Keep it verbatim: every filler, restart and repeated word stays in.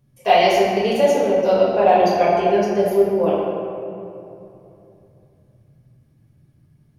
El estadio se utiliza sobre todo para los partidos de fútbol.